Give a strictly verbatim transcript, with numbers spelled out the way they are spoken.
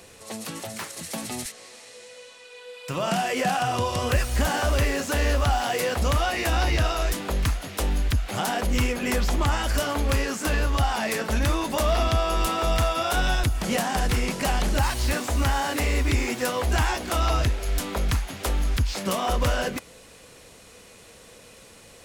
Твоя улыбка вызывает, ой-ой-ой, одним лишь взмахом вызывает любовь. Я никогда честно не видел такой, чтобы...